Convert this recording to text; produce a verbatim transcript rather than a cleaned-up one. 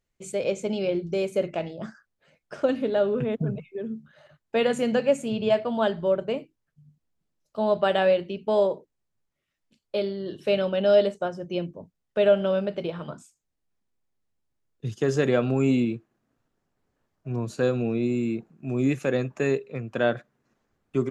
ese, ese nivel de cercanía con el agujero negro. Pero siento que sí iría como al borde, como para ver tipo el fenómeno del espacio-tiempo, pero no me metería jamás. Es que sería muy, no sé, muy, muy diferente entrar. Yo